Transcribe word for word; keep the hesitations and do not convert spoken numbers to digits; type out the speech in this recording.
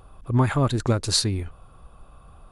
but my heart is glad to see you.